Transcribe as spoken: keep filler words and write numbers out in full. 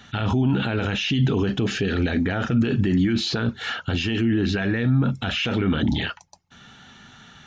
Haroun al-Rachid aurait offert la garde des lieux saints à Jérusalem à Charlemagne.